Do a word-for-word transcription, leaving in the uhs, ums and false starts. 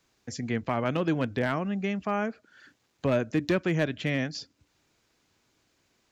in Game Five. I know they went down in Game Five, but they definitely had a chance.